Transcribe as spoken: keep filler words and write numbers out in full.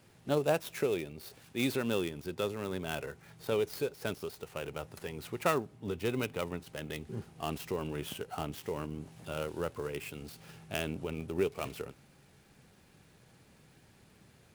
No, that's trillions. These are millions. It doesn't really matter. So it's senseless to fight about the things which are legitimate government spending mm. on storm res- on storm uh, reparations, and when the real problems are